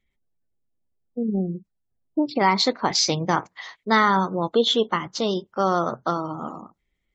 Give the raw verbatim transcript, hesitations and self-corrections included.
嗯，听起来是可行的。那我必须把这一个呃